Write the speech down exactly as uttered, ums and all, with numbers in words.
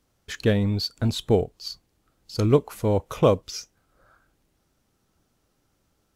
games and sports. So look for clubs